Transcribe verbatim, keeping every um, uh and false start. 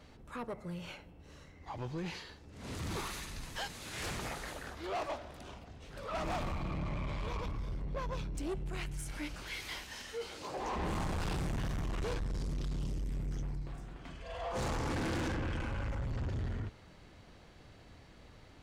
Probably. Probably? Deep breaths, Franklin.